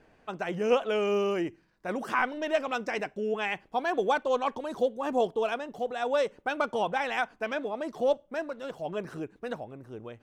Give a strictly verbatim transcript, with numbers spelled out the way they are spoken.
กำลังใจเยอะเลยแต่ลูกค้ามึงไม่ได้กำลังใจจากกูไงเพราะแม่งบอกว่าตัวน็อตกูไม่ครบกูให้หกตัวแล้วแม่งครบแล้วเว้ยแม่งประกอบได้แล้วแต่แม่งบอกว่าไม่ครบแม่งจะขอเงินคืนแม่งจะขอเงินคืนเว้ย